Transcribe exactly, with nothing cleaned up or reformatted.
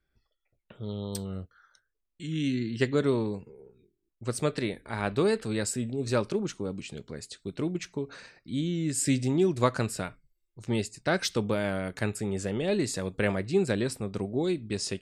И я говорю, вот смотри, а до этого я соединил, взял трубочку, обычную пластиковую трубочку, и соединил два конца вместе так, чтобы концы не замялись, а вот прям один залез на другой без всяких